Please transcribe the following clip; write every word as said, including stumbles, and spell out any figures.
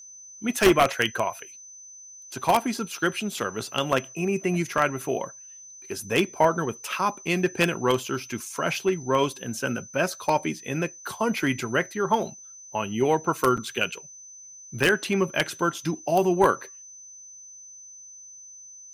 Let me tell you about Trade Coffee. It's a coffee subscription service unlike anything you've tried before because they partner with top independent roasters to freshly roast and send the best coffees in the country direct to your home on your preferred schedule. Their team of experts do all the work.